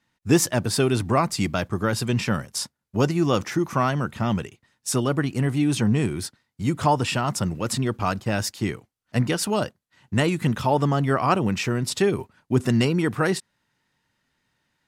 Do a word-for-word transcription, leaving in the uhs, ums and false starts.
This episode is brought to you by Progressive Insurance. Whether you love true crime or comedy, celebrity interviews or news, you call the shots on what's in your podcast queue. And guess what? Now you can call them on your auto insurance too with the Name Your Price.